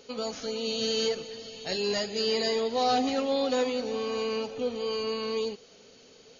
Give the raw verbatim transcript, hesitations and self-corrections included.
بصير الذين يظاهرون منكم من